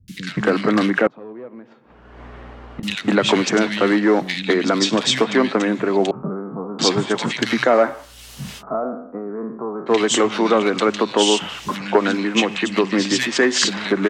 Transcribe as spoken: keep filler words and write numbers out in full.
Bueno, en mi caso, viernes. Y la Comisión Estavillo, eh, la misma situación, también entregó docencia justificada al evento de clausura del reto Todos con el mismo Chip dos mil dieciséis, que se